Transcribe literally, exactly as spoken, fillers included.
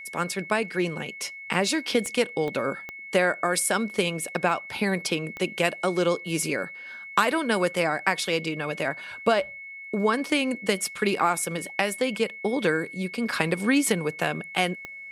sponsored by Greenlight. As your kids get older, there are some things about parenting that get a little easier. I don't know what they are. Actually, I do know what they are. But one thing that's pretty awesome is as they get older, you can kind of reason with them. And